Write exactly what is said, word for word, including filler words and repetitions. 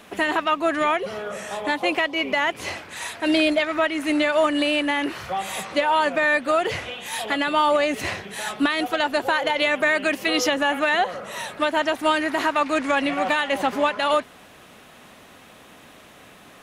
And have a good run. And I think I did that. I mean, everybody's in their own lane and they're all very good. And I'm always mindful of the fact that they're very good finishers as well. But I just wanted to have a good run regardless of what the outcome.